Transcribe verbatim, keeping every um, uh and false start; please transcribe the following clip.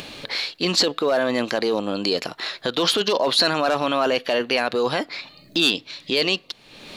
इन सब के बारे में जानकारी उन्होंने दिया था। तो दोस्तों जो ऑप्शन हमारा होने वाला है करेक्ट यहाँ पे वो है ए, यानी